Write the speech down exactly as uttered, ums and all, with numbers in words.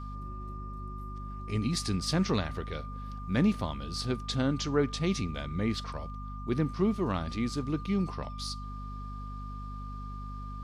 In East and Central Africa, many farmers have turned to rotating their maize crop with improved varieties of legume crops.